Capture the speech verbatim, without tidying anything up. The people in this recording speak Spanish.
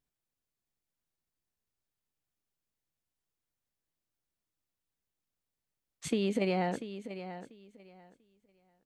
Sí, sería,